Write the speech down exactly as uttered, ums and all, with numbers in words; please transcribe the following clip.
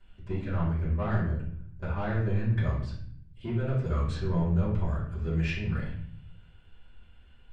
the economic environment, the higher the incomes, even of those who own no part of the machinery.